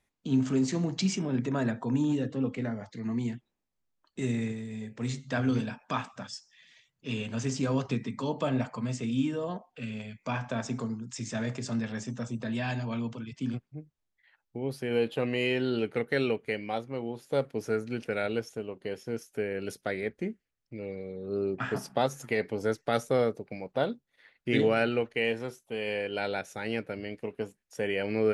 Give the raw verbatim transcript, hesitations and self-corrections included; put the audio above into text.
influenció muchísimo en el tema de la comida, todo lo que era gastronomía. Eh, por eso te hablo de las pastas. Eh, no sé si a vos te, te copan, las comés seguido, eh, pastas así con, si sabés que son de recetas italianas o algo por el estilo. Ujú. Uh, sí, de hecho a mí el- creo que lo que más me gusta pues es literal este lo que es este el espagueti, el, pues Ajá, pasta que pues es pasta to- como tal. sí, Igual lo que es este la lasaña también creo que sería uno